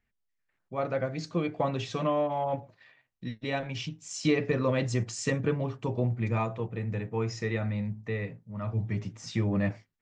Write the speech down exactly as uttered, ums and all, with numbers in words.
Guarda, capisco che quando ci sono le amicizie per lo mezzo è sempre molto complicato prendere poi seriamente una competizione.